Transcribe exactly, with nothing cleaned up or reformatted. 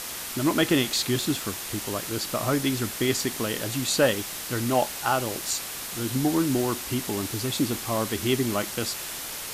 And I'm not making any excuses for people like this, but how these are basically, as you say, they're not adults. There's more and more people in positions of power behaving like this.